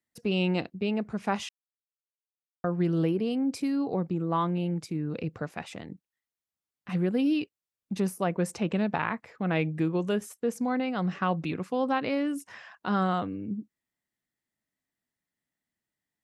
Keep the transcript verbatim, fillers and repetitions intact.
being being a professional or relating to or belonging to a profession. I really just like was taken aback when I Googled this this morning on how beautiful that is. Um,